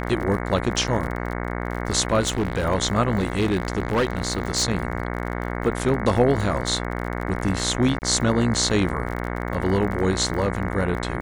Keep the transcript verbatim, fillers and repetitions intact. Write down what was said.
It worked like a charm. The spicewood boughs not only aided to the brightness of the scene, but filled the whole house with the sweet-smelling savor of a little boy's love and gratitude.